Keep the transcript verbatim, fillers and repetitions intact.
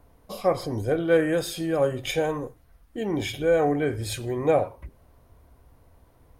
Axir temḍel-as i aɣ-yeččan, i nnejla ula d iswi-nneɣ.